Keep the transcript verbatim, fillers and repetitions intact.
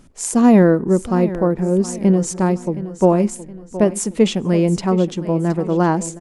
"Sire," replied Porthos in a stifled voice, but sufficiently intelligible nevertheless,